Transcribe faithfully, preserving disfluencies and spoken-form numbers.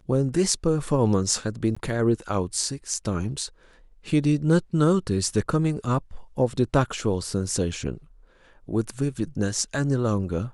When this performance had been carried out six times, he did not notice the coming up of the tactual sensation with vividness any longer,